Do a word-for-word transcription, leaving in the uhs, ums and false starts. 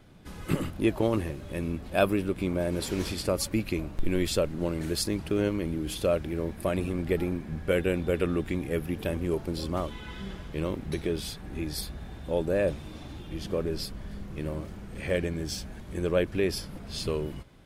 ये कौन है? And average looking man, as soon as he starts speaking, you know, you start wanting listening to him, and you start, you know, finding him getting better and better looking every time he opens his mouth, you know, because he's all there. He's got his, you know, head in his in the right place. So